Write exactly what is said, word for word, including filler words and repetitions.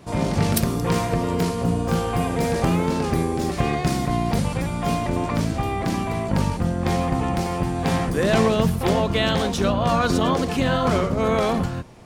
There are four-gallon jars on the counter.